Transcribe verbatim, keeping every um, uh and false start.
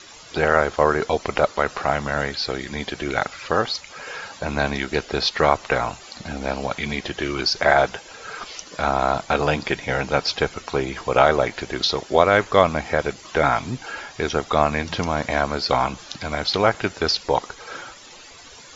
There I've already opened up my primary, so you need to do that first, and then you get this drop down, and then what you need to do is add uh, a link in here, and that's typically what I like to do. So what I've gone ahead and done is I've gone into my Amazon and I've selected this book.